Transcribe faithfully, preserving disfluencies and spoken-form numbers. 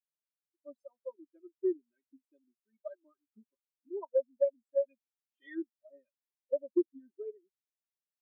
The first cell phone was demonstrated in nineteen seventy-three by Martin Cooper. You know what wasn't demonstrated? Shared plans. Over fifty years later,